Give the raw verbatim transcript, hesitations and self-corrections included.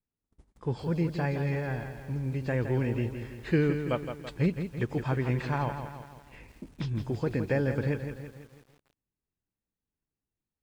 กูโคตรดีใจเลยอ่ะมึงดีใจกับกูหน่อยดิคือแบบเฮ้ยเดี๋ยวกูพาไปเลี้ยงข้าวกูโคตรตื่นเต้นเลยประเทศ